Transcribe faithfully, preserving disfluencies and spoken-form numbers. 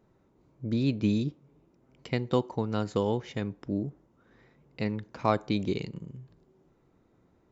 B D Ketoconazole Shampoo and Cartigain